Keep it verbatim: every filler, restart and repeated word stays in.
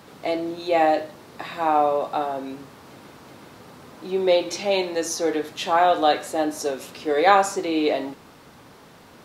and yet how um, you maintain this sort of childlike sense of curiosity and